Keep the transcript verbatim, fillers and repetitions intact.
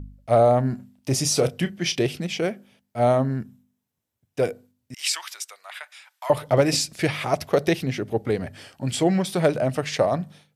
Ähm, das ist so eine typisch technische. Ähm, der, ich suche das dann nachher. Auch, aber das ist für hardcore technische Probleme. Und so musst du halt einfach schauen,